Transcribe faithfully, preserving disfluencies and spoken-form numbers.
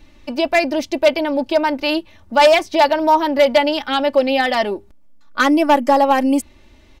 విద్యపై దృష్టి పెట్టిన ముఖ్యమంత్రి వైఎస్ జగన్మోహన్ రెడ్డి అని ఆమె కొనియాడారు. అన్ని వర్గాల వారిని